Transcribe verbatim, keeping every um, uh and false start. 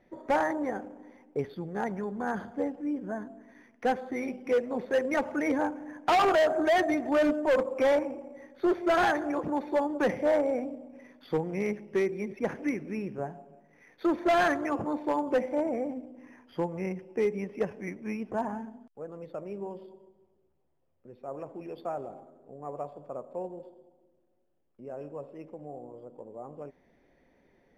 Montaña es un año más de vida, casi que no se me aflija. Ahora le digo el porqué. Sus años no son vejez, son experiencias vividas. Sus años no son vejez, son experiencias vividas. Bueno, mis amigos, les habla Julio Sala. Un abrazo para todos y algo así como recordando al